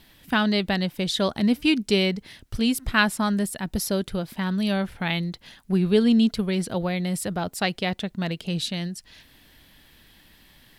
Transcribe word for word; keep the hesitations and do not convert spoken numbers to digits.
found it beneficial. And if you did, please pass on this episode to a family or a friend. We really need to raise awareness about psychiatric medications.